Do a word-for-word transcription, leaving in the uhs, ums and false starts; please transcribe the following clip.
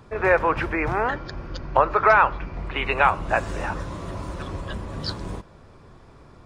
There, won't you be, hmm? On the ground, bleeding out, that's there.